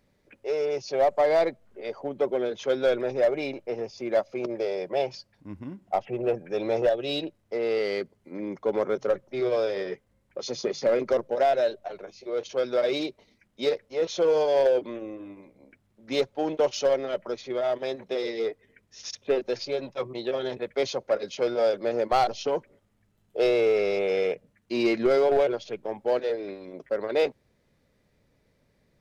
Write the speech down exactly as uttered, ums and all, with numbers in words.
eh, se va a pagar eh, junto con el sueldo del mes de abril, es decir, a fin de mes, uh-huh. a fin de, del mes de abril, eh, como retroactivo de... O sea, se, se va a incorporar al, al recibo de sueldo ahí, y, y eso, diez puntos son aproximadamente setecientos millones de pesos para el sueldo del mes de marzo, eh, y luego, bueno, se componen permanentes.